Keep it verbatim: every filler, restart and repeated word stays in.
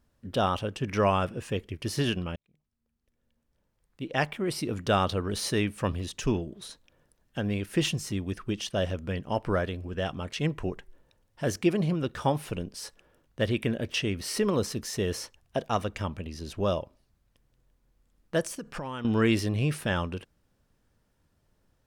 data to drive effective decision-making. The accuracy of data received from his tools and the efficiency with which they have been operating without much input has given him the confidence that he can achieve similar success at other companies as well. That's the prime reason he founded